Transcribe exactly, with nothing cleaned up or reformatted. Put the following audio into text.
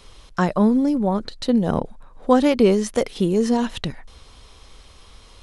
I only want to know what it is that he is after.